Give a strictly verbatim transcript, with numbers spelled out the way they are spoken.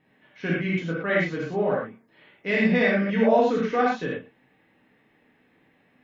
should be to the praise of his glory. In him you also trusted,